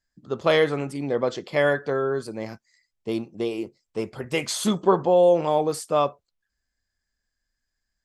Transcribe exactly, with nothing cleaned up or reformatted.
the players on the team, they're a bunch of characters, and they they they they predict Super Bowl and all this stuff.